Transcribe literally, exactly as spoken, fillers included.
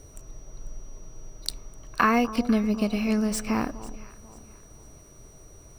I could never get a hairless cat.